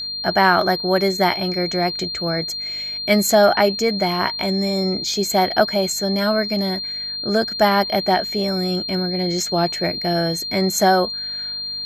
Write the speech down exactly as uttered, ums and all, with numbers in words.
about, like, what is that anger directed towards? And so I did that, and then she said, okay, so now we're going to look back at that feeling, and we're going to just watch where it goes. And so